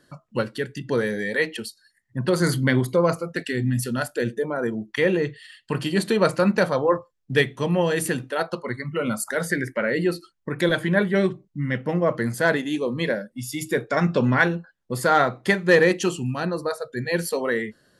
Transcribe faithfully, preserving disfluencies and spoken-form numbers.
cualquier tipo de derechos. Entonces, me gustó bastante que mencionaste el tema de Bukele, porque yo estoy bastante a favor de cómo es el trato, por ejemplo, en las cárceles para ellos, porque al final yo me pongo a pensar y digo, mira, hiciste tanto mal, o sea, ¿qué derechos humanos vas a tener sobre